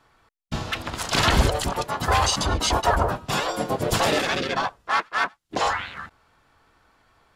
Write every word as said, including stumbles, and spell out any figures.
Prestige tower.